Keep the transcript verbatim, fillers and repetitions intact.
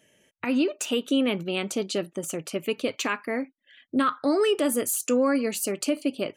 Are you taking advantage of the certificate tracker? Not only does it store your certificate